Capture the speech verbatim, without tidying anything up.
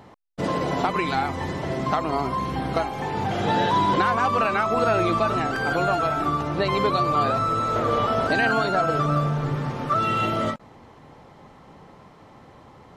சாப்பிடுறீங்களா? சாப்பிடுங்க. நான் சாப்பிட்றேன், நான் கொடுக்குறேன். நீங்க உட்காருங்க, நான் சொல்றேன் உட்காருங்க. இல்லை இங்கே போய் உட்காந்துங்க. என்ன வேணுமோ சாப்பிடுங்க.